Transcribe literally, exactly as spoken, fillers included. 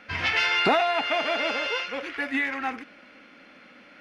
Te dieron algo.